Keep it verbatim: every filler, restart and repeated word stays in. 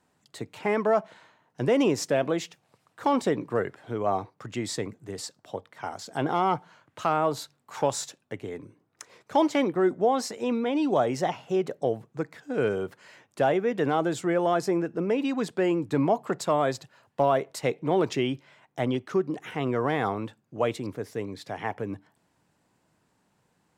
to Canberra, and then he established Content Group, who are producing this podcast, and our paths crossed again. Content Group was in many ways ahead of the curve. David and others realising that the media was being democratised by technology and you couldn't hang around waiting for things to happen.